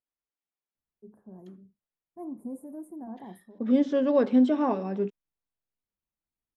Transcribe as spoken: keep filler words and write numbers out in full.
可以。那你平时都去哪儿打球啊？我平时如果天气好的话就。